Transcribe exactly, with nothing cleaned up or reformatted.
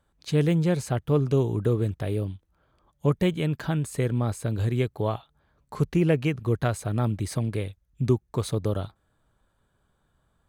Challenger ᱥᱟᱴᱚᱞ ᱫᱚ ᱩᱰᱟᱹᱣᱮᱱ ᱛᱟᱭᱚᱢ ᱚᱴᱮᱡ ᱮᱱᱠᱷᱟᱱ ᱥᱮᱨᱢᱟ ᱥᱟᱸᱜᱷᱟᱨᱤᱭᱟᱹ ᱠᱚᱣᱟᱜ ᱠᱷᱩᱛᱤ ᱞᱟᱹᱜᱤᱫ ᱜᱚᱴᱟ ᱥᱟᱱᱟᱢ ᱫᱤᱥᱚᱢ ᱜᱮ ᱫᱩᱠ ᱠᱚ ᱥᱚᱫᱚᱨᱟ ᱾